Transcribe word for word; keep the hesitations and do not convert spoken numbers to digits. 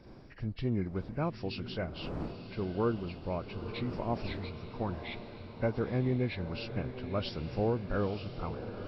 continued with doubtful success, till word was brought to the chief officers of the Cornish that their ammunition was spent to less than four barrels of powder.